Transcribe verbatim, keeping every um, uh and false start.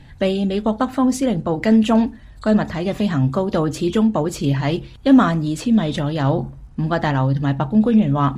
被美國北方司令部跟蹤，該物體嘅飛行高度始終保持喺一萬二千米左右。五角大樓同埋白宮官員話，